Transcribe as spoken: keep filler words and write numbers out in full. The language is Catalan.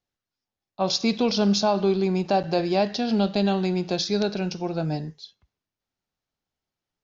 Els títols amb saldo il·limitat de viatges no tenen limitació de transbordaments.